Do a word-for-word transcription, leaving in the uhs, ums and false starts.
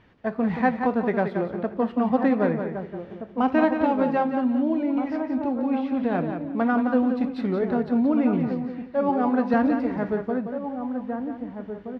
এখন হ্যাড কোথা থেকে আসলো, এটা প্রশ্ন হতেই পারে। মাথায় রাখতে হবে যে আমাদের মূল ইংলিশ কিন্তু উই শুড হ্যাভ, মানে আমাদের উচিত ছিল, এটা হচ্ছে মূল ইংলিশ। এবং আমরা জানি যে হ্যাভ এর পরে এবং আমরা জানি যে হ্যাভ এর পরে